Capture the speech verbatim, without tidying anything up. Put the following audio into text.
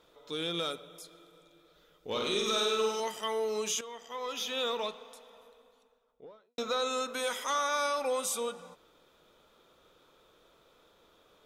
عطلت وإذا الوحوش حشرت وإذا البحار سجرت